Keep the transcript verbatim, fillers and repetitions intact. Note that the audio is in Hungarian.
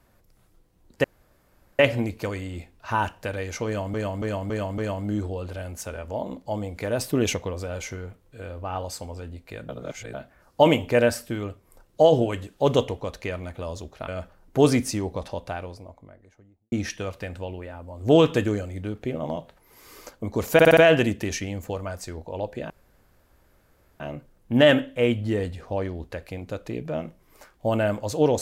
technikai háttere és olyan, olyan, olyan, olyan, olyan műhold rendszere van, amin keresztül, és akkor az első válaszom az egyik kérdésére, amin keresztül, ahogy adatokat kérnek le az ukrán, pozíciókat határoznak meg, és hogy mi is történt valójában. Volt egy olyan időpillanat, amikor felderítési információk alapján nem egy-egy hajó tekintetében, hanem az orosz